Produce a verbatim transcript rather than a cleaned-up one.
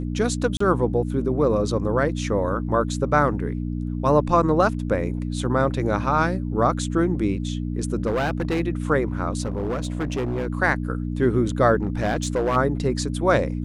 just observable through the willows on the right shore, marks the boundary, while upon the left bank, surmounting a high, rock-strewn beach, is the dilapidated frame house of a West Virginia cracker, through whose garden patch the line takes its way.